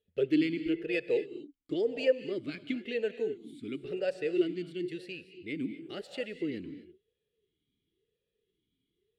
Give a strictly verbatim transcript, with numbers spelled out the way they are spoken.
ఇబ్బంది లేని ప్రక్రియతో కాంబియం మా వాక్యూమ్ క్లీనర్కు సులభంగా సేవలు అందించడం చూసి నేను ఆశ్చర్యపోయాను.